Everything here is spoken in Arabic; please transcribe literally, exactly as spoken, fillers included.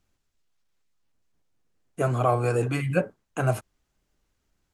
يا نهار ابيض البيلي ده انا